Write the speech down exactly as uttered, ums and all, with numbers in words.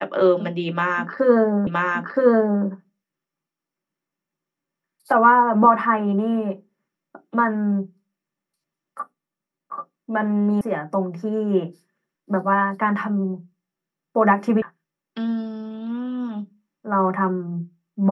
แบบ เออ มันดีมาก คือ มาก คือ แต่ว่าบอไทยนี่ มัน มันมี เสียตรงที่แบบว่าการทำ productivi อืม เราทำ บ